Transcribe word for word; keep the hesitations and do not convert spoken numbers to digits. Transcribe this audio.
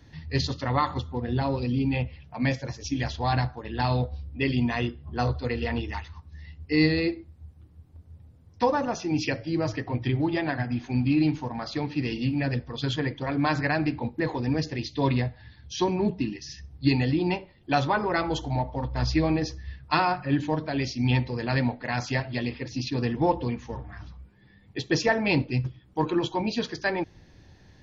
estos trabajos por el lado del I N E, la maestra Cecilia Suara, por el lado del I N A I, la doctora Eliana Hidalgo. Eh, todas las iniciativas que contribuyan a difundir información fidedigna del proceso electoral más grande y complejo de nuestra historia son útiles y en el I N E las valoramos como aportaciones al fortalecimiento de la democracia y al ejercicio del voto informado, especialmente porque los comicios que están en